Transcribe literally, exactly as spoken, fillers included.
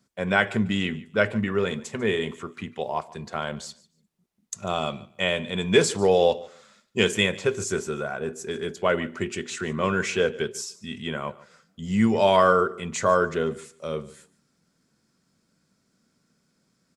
And that can be, that can be really intimidating for people oftentimes. Um, and, and in this role, you know, it's the antithesis of that. It's, it's why we preach extreme ownership. It's, you know, you are in charge of, of